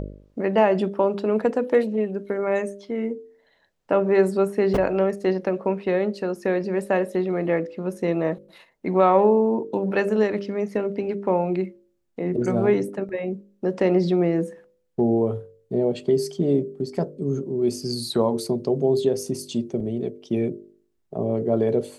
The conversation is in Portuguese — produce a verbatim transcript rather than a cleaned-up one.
Verdade, o ponto nunca tá perdido, por mais que talvez você já não esteja tão confiante ou seu adversário seja melhor do que você, né? Igual o, o brasileiro que venceu no ping-pong. Ele provou Exato. isso também no tênis de mesa. Boa. É, eu acho que é isso que, por isso que a- o- o- esses jogos são tão bons de assistir também, né? Porque a galera